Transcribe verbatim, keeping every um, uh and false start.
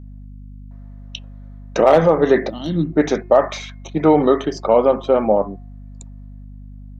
Driver willigt ein und bittet Budd, Kiddo möglichst grausam zu ermorden.